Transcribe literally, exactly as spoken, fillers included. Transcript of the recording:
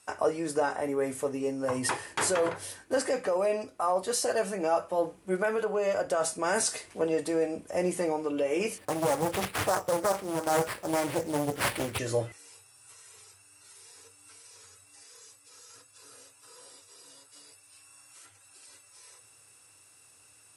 I'll use that anyway for the inlays. So let's get going. I'll just set everything up. I'll remember to wear a dust mask when you're doing anything on the lathe. And yeah, we'll just start those up in your mouth and then hitting them with the screw chisel.